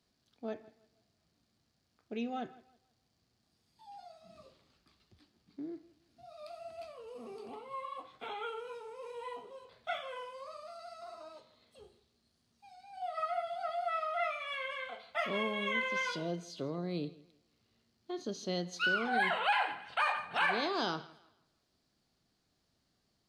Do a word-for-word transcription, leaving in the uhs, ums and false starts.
What? What do you want? Hmm? Oh, that's a sad story. That's a sad story. Yeah.